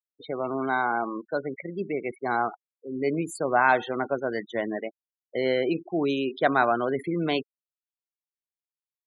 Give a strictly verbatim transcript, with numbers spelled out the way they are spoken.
Facevano una cosa incredibile che si chiama Le Nuit Sauvage, una cosa del genere, eh, in cui chiamavano dei filmmaker